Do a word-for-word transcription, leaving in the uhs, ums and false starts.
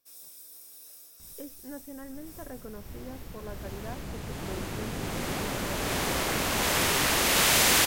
Es nacionalmente reconocida por la calidad de su producción científica.